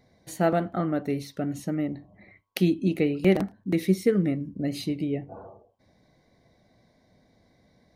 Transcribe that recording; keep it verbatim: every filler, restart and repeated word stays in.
Pensaven el mateix pensament: qui hi caiguera, difícilment n'eixiria.